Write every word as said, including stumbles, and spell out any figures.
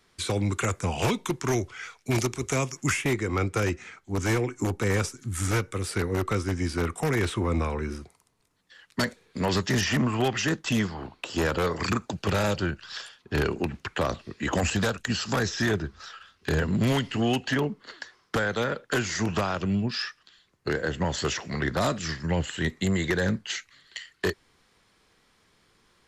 Social-Democrata recuperou um deputado, o Chega mantém o dele, o P S desapareceu. É o caso de dizer, qual é a sua análise? Bem, nós atingimos o objetivo, que era recuperar eh, o deputado, e considero que isso vai ser eh, muito útil para ajudarmos eh, as nossas comunidades, os nossos imigrantes,